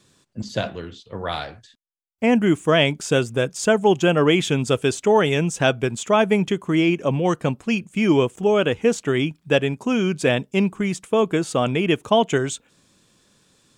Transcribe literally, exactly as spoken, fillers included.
and settlers arrived. Andrew Frank says that several generations of historians have been striving to create a more complete view of Florida history that includes an increased focus on Native cultures.